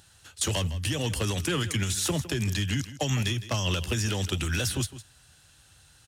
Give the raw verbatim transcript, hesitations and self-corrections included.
sera bien représenté avec une centaine d'élus emmenés par la présidente de l'association.